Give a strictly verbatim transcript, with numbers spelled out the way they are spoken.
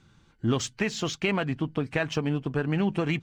Lo stesso schema di tutto il calcio minuto per minuto,